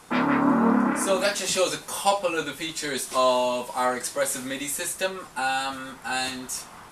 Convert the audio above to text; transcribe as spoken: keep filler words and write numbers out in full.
So that just shows a couple of the features of our Expressive MIDI system, um, and